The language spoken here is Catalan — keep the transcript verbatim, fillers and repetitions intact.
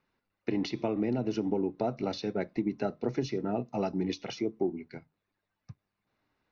Principalment ha desenvolupat la seva activitat professional a l'administració pública.